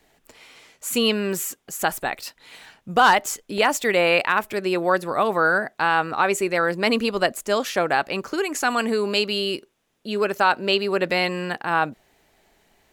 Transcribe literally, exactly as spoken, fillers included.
seems suspect. But yesterday, after the awards were over, um, obviously there was many people that still showed up, including someone who maybe you would have thought maybe would have been uh,